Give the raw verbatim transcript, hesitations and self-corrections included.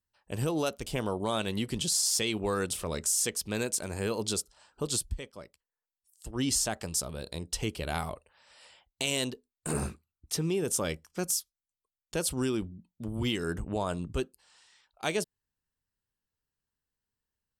and he'll let the camera run, and you can just say words for like six minutes, and he'll just he'll just pick like three seconds of it and take it out. And to me, that's like that's that's really weird. One, but I guess